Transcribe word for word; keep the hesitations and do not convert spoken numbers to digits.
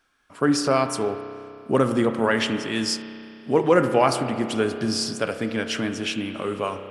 pre-starts or whatever the operations is, what, what advice would you give to those businesses that are thinking of transitioning over